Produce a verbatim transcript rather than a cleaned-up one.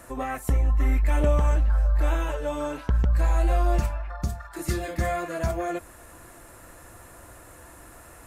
Tú vas a sentir calor, calor, calor. Cause you're the girl that I wanna.